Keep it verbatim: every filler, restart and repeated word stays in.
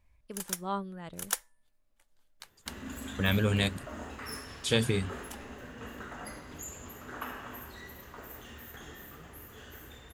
It was a long letter. ونعمله هناك. شايف ايه؟